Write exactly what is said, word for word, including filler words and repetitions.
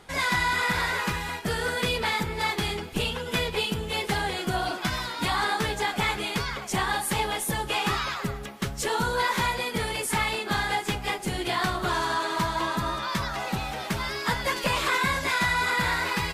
우리 만남은 빙글빙글 돌고 여울져가는 저 세월 속에 좋아하는 우리 사이 멀어질까 두려워. 어떻게 하나